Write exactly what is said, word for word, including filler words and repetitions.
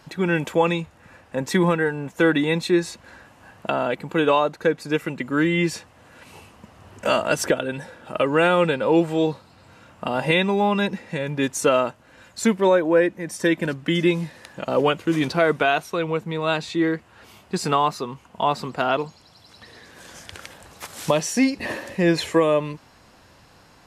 two hundred twenty and two hundred thirty inches. Uh, I can put it all types of different degrees. Uh, it's got an, a round and oval uh, handle on it, and it's uh, super lightweight. It's taken a beating. I uh, went through the entire bass lane with me last year. Just an awesome, awesome paddle. My seat is from